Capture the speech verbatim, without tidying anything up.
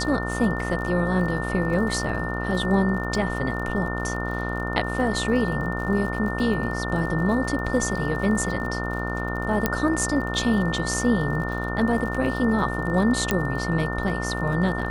must not think that the Orlando Furioso has one definite plot. At first reading, we are confused by the multiplicity of incident, by the constant change of scene, and by the breaking off of one story to make place for another.